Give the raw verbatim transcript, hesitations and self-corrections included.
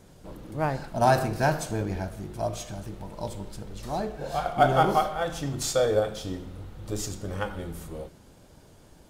Right. And I think that's where we have the advantage. I think what Oswald said is right. Well, I, I, I, I actually would say actually this has been happening for